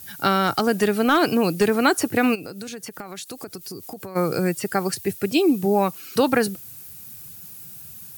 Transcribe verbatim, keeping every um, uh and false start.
Але деревина, ну, деревина – це прям дуже цікава штука. Тут купа цікавих співпадінь, бо добре